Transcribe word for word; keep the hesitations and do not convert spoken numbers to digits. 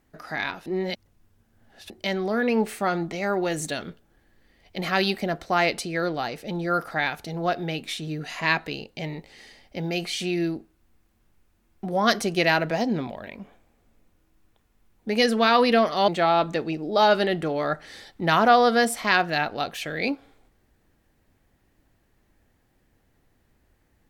craft and, and learning from their wisdom and how you can apply it to your life and your craft and what makes you happy and it makes you want to get out of bed in the morning. Because while we don't all have a job that we love and adore, not all of us have that luxury.